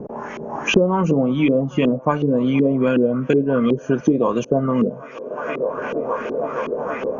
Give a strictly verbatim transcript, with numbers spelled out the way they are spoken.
山东省沂源县发现的沂源猿人被认为是最早的山东人。